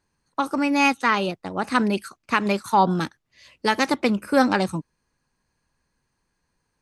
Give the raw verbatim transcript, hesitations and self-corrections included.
อ้อก็ไม่แน่ใจอ่ะแต่ว่าทำในทำในคอมอ่ะแล้วก็จะเป็นเครื่องอะไรของ